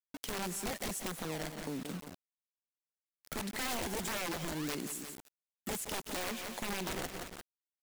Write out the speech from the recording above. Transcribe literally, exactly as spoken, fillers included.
kendisine esnaf olarak buldu. Kırkay Yazıcıoğlu Han'dayız. Disketler, Commodore